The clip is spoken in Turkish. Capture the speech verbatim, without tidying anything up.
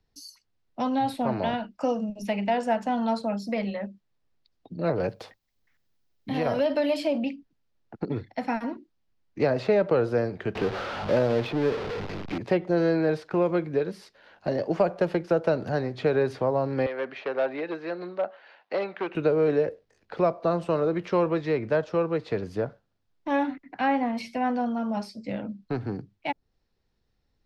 Ondan Tamam. sonra kılığımıza gider. Zaten ondan sonrası belli. Evet. Ee, Ya Ve böyle şey bir efendim. yani şey yaparız en kötü. Ee, şimdi tekneden ineriz, klaba gideriz. Hani ufak tefek zaten hani çerez falan meyve bir şeyler yeriz yanında. En kötü de böyle klaptan sonra da bir çorbacıya gider çorba içeriz ya. Ha, aynen işte ben de ondan bahsediyorum. Hı hı.